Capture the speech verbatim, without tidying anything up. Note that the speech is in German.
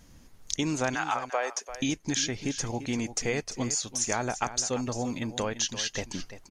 In seiner Arbeit "Ethnische Heterogenität und soziale Absonderung in deutschen Städten.